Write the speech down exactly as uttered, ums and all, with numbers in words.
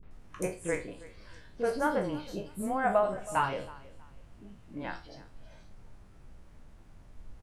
It's tricky. So it's not a niche, it's more about the style. Yeah.